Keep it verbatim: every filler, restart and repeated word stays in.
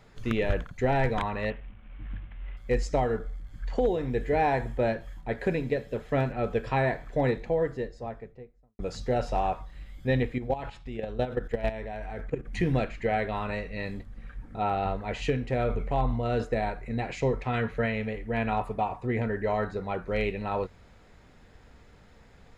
the uh, drag on it, it started pulling the drag, but I couldn't get the front of the kayak pointed towards it so I could take some of the stress off. And then if you watch the uh, lever drag, I, I put too much drag on it, and um, I shouldn't have. The problem was that in that short time frame, it ran off about three hundred yards of my braid, and I was